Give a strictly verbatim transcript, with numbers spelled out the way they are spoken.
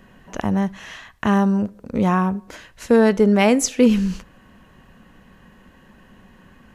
Eine, ähm, ja, für den Mainstream